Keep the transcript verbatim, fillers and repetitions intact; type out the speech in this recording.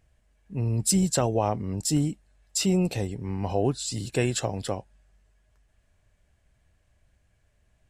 唔知就話唔知，千祈唔好自己創作